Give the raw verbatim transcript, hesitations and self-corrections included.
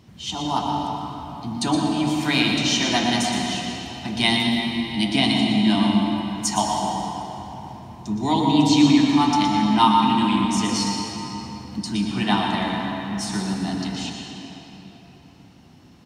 Show up, and don't be afraid to share that message again and again if you know it's helpful. The world needs you and your content. You're not going to know you exist until you put it out there and serve them that dish.